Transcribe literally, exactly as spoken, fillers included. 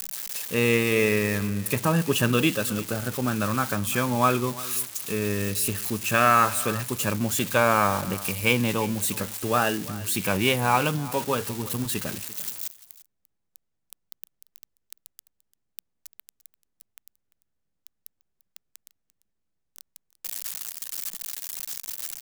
Eh, ¿Qué estabas escuchando ahorita? Si me puedes recomendar una canción o algo. Eh, si escuchas, sueles escuchar música de qué género, música actual, música vieja. Háblame un poco de tus gustos musicales.